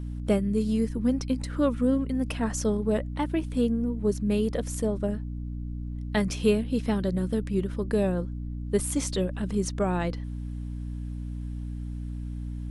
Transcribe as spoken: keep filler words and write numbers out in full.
Then the youth went into a room in the castle where everything was made of silver, and here he found another beautiful girl, the sister of his bride.